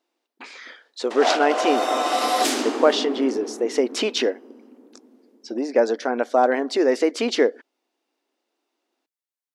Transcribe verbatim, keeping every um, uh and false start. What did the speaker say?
So verse nineteen, they question Jesus. They say, teacher. So these guys are trying to flatter him too. They say, teacher,